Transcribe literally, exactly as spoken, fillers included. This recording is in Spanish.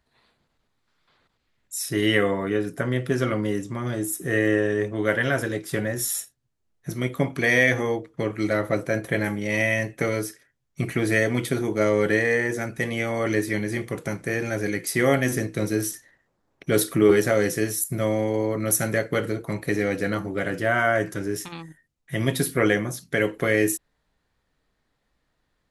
Sí, obvio, yo también pienso lo mismo. Es, eh, jugar en las selecciones es muy complejo por la falta de entrenamientos. Inclusive muchos jugadores han tenido lesiones importantes en las selecciones, entonces los clubes a veces no, no están de acuerdo con que se vayan a jugar allá, entonces Mm. hay muchos problemas, pero pues